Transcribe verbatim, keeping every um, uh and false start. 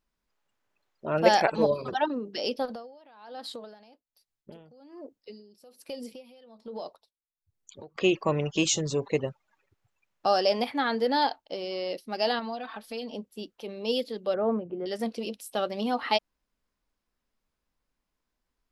عندِك حق طبعًا. فمؤخرًا بقيت أدوّر على شغلانات إمم. تكون الsoft skills فيها هي المطلوبة أكتر. أوكي communications وكده. آه، لإن إحنا عندنا آآ في مجال العمارة حرفيًا أنتِ كمية البرامج اللي لازم تبقي بتستخدميها وحاجة